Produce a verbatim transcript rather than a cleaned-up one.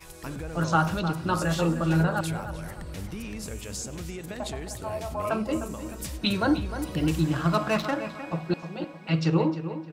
और साथ में जितना प्रेशर ऊपर लग रहा था बॉटम पे पी वन यानी कि यहाँ का प्रेशर और प्लस में एच रो